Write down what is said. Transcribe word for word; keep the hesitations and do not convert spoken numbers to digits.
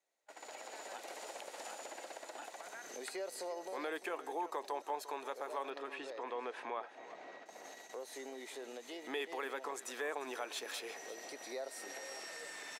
On a le cœur gros quand on pense qu'on ne va pas voir notre fils pendant neuf mois. Mais pour les vacances d'hiver, on ira le chercher.